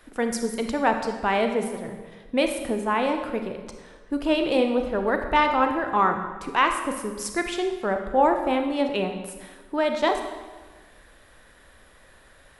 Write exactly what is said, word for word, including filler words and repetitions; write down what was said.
conference was interrupted by a visitor, Miss Keziah Cricket, who came in with her work bag on her arm to ask a subscription for a poor family of ants who had just